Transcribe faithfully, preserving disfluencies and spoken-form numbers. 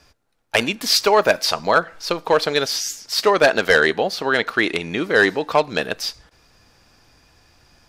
I need to store that somewhere, so of course I'm going to store that in a variable. So we're going to create a new variable called minutes.